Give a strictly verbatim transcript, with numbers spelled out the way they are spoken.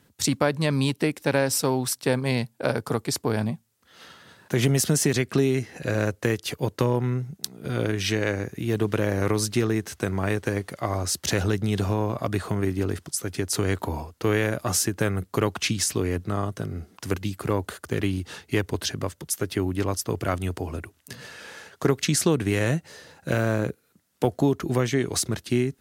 případně mýty, které jsou s těmi kroky spojeny? Takže my jsme si řekli teď o tom, že je dobré rozdělit ten majetek a zpřehlednit ho, abychom věděli v podstatě, co je koho. To je asi ten krok číslo jedna, ten tvrdý krok, který je potřeba v podstatě udělat z toho právního pohledu. Krok číslo dvě, pokud uvažuji o smrti,